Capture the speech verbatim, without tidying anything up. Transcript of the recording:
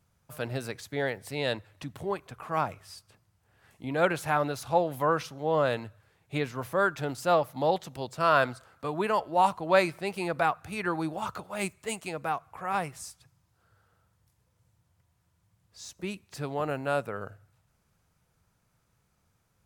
and his experience in to point to Christ. You notice how in this whole verse one, he has referred to himself multiple times, but we don't walk away thinking about Peter. We walk away thinking about Christ. Speak to one another